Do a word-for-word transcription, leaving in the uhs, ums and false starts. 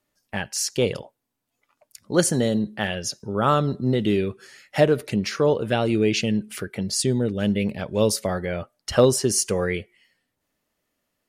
at scale. Listen in as Ram Naidu, head of control evaluation for consumer lending at Wells Fargo, tells his story